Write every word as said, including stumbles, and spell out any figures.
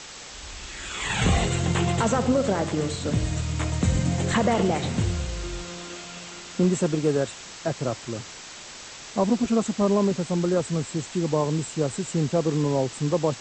Azadlıq Radiosu. Xəbərlər. İndi isə bir qədər ətraflı. Avropa Şurası Parlament Assambleyasının seçki bağlı missiyası sentyabrın on altısında